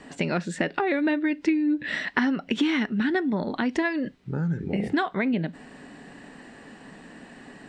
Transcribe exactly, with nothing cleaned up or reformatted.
I think I also said, I remember it too. Um, yeah, Manimal. I don't... Manimal? It's not ringing a...